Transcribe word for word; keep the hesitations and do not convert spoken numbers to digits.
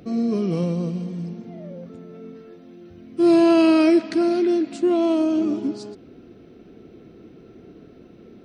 Lord, I can entrust